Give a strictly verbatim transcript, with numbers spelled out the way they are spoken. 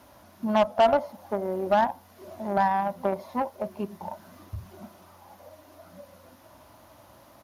Notable superioridad la de su equipo.